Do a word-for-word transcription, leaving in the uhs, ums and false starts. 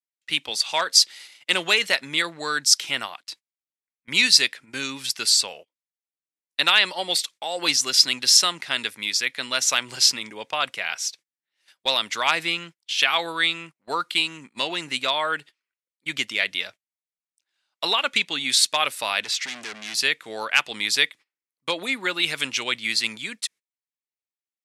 people's hearts in a way that mere words cannot. Music moves the soul. And I am almost always listening to some kind of music unless I'm listening to a podcast. While I'm driving, showering, working, mowing the yard, you get the idea. A lot of people use Spotify to stream their music or Apple Music, but we really have enjoyed using YouTube.